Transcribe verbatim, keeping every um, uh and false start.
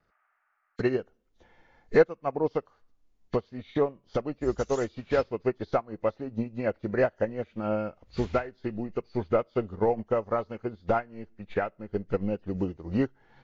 Привет. Этот набросок посвящен событию, которое сейчас, вот в эти самые последние дни октября, конечно, обсуждается и будет обсуждаться громко в разных изданиях, печатных, интернет, любых других.